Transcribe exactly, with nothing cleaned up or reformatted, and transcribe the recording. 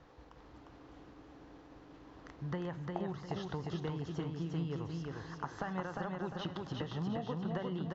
Да я в курсе, что у тебя есть антивирус, а сами разработчики тебя же могут удалить.